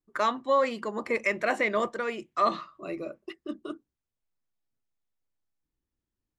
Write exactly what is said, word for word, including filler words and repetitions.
campo y como que entras en otro y, oh my God.